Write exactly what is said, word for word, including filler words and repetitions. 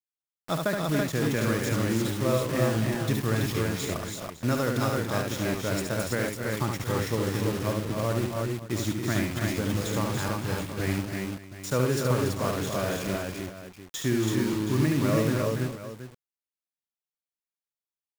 effectively to generate some news flow and differentiate stocks. Another topic that she addressed that's very, very controversial in the Republican Party is Ukraine. She's been a strong advocate of Ukraine. So it is part of this broader strategy to remain relevant